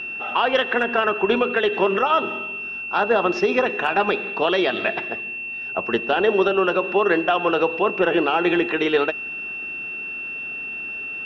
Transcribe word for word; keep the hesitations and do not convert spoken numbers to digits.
ஆயிரக்கணக்கான குடிமக்களை கொன்றால் அது அவன் செய்கிற கடமை, கொலை அல்ல. அப்படித்தானே முதல் உலகப் போர், இரண்டாம் உலகப் போர், பிறகு நாடுகளுக்கு இடையில்